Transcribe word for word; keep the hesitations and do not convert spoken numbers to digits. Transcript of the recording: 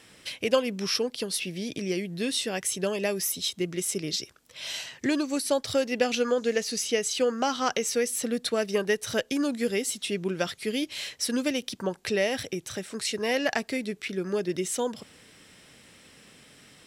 Et dans les bouchons qui ont suivi, il y a eu deux suraccidents et là aussi des blessés légers. Le nouveau centre d'hébergement de l'association Mara S O S Le Toit vient d'être inauguré, situé boulevard Curie. Ce nouvel équipement clair et très fonctionnel accueille depuis le mois de décembre